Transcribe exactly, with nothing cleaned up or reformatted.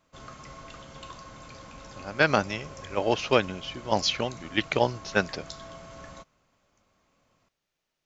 La même année, elle reçoit une subvention du Lincoln Center.